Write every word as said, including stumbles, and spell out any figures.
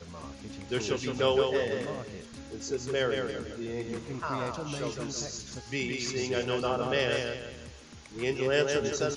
There shall be no end. It says, Mary, the angel can create a major text. Be, seeing I know not a man. The angel answered and said,